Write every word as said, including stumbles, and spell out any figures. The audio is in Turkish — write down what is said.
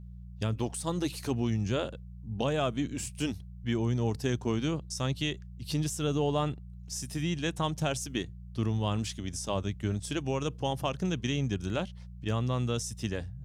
Yani doksan dakika boyunca bayağı bir üstün bir oyun ortaya koydu. Sanki ikinci sırada olan City değil de tam tersi bir durum varmış gibiydi sahadaki görüntüsüyle. Bu arada puan farkını da bire indirdiler. Bir yandan da City ile